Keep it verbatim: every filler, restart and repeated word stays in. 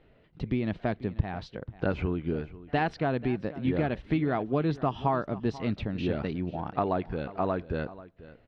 to be an effective pastor. That's really good. That's got to be the, you yeah. got to figure out what is the heart of this internship yeah. that you want. I like that. I like that.